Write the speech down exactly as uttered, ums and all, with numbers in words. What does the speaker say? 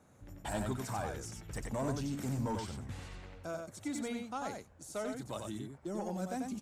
Hankook Tires, technology in motion. Uh, excuse me. Hi. Sorry to bother you. You're on my bank.